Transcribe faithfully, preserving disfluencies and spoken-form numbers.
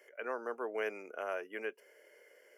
I don't remember when uh, Unit